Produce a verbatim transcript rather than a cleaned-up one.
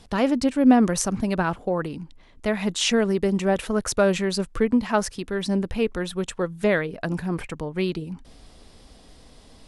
Diva did remember something about hoarding. There had surely been dreadful exposures of prudent housekeepers in the papers which were very uncomfortable reading.